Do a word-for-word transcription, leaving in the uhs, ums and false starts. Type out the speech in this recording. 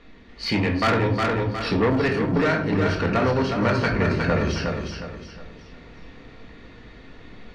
Sin embargo, su nombre figura en los catálogos más acreditados.